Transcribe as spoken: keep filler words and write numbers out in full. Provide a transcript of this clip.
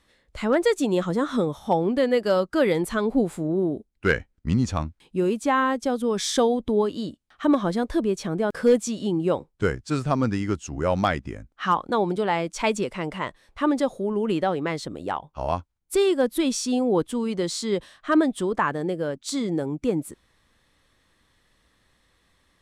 台湾这几年好像很红的那个个人仓库服务，对，迷你仓，有一家叫做收多益，他们好像特别强调科技应用，对，这是他们的一个主要卖点。好，那我们就来拆解看看，他们这葫芦里到底卖什么药？好啊，这个最吸引我注意的是，他们主打的那个智能电子。